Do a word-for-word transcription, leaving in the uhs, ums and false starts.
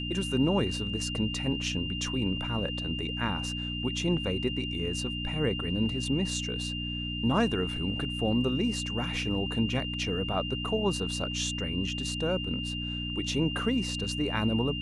It was the noise of this contention between Pallet and the ass which invaded the ears of Peregrine and his mistress, neither of whom could form the least rational conjecture about the cause of such strange disturbance, which increased as the animal